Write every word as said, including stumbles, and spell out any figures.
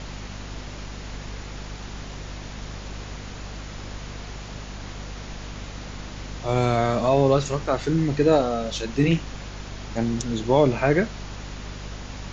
اه آه والله اتفرجت على فيلم كده شدني، كان من اسبوع ولا حاجه.